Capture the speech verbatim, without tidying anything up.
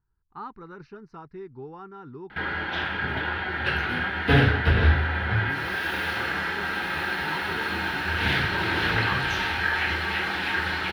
આ પ્રદર્શન સાથે ગોવાના લોક